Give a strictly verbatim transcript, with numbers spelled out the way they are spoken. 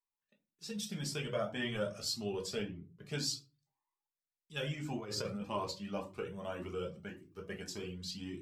It's interesting, this thing about being a, a smaller team, because you know, you've always said in the past you love putting one over the, the big the bigger teams. You